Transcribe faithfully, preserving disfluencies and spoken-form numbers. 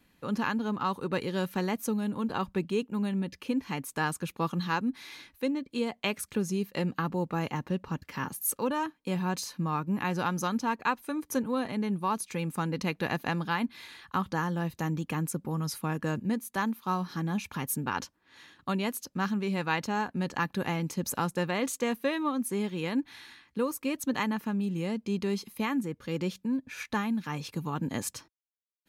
unter anderem auch über ihre Verletzungen und auch Begegnungen mit Kindheitsstars gesprochen haben, findet ihr exklusiv im Abo bei Apple Podcasts. Oder ihr hört morgen, also am Sonntag ab fünfzehn Uhr in den Wordstream von Detektor F M rein. Auch da läuft dann die ganze Bonusfolge mit Stuntfrau Hannah Spreizenbart. Und jetzt machen wir hier weiter mit aktuellen Tipps aus der Welt der Filme und Serien. Los geht's mit einer Familie, die durch Fernsehpredigten steinreich geworden ist.